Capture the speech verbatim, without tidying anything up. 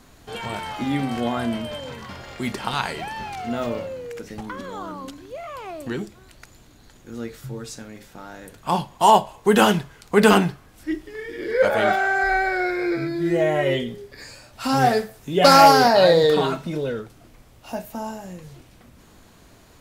What? You won. We tied. No, but then you won. Yay. Really? It was like four seventy-five. Oh, oh, we're done. We're done. I think. Yay. High five. Yay, I'm popular. High five.